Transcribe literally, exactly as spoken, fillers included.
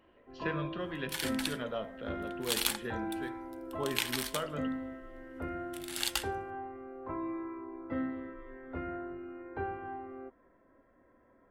Se non trovi l'estensione adatta alle tue esigenze, puoi svilupparla tu.